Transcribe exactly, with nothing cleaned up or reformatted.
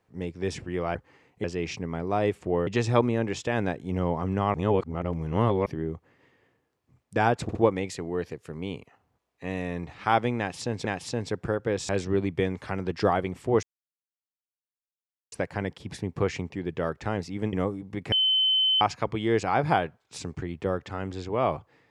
make this realization in my life, or it just helped me understand that, you know, I'm not, you know, I don't want to through. That's what makes it worth it for me. And having that sense, that sense of purpose has really been kind of the driving force that kind of keeps me pushing through the dark times. Even, you know, because the last couple of years, I've had some pretty dark times as well.